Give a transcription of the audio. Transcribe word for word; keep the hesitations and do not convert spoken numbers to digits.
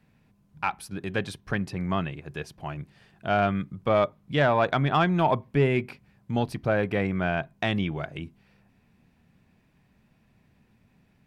absolutely, they're just printing money at this point. Um, but yeah, like I mean, I'm not a big multiplayer gamer anyway.